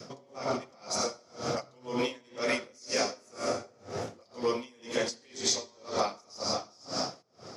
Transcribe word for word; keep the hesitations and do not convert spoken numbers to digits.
totale di pasta, la colonnina di Barilla si alza, la colonnina di Caespeso sotto la pasta si alza.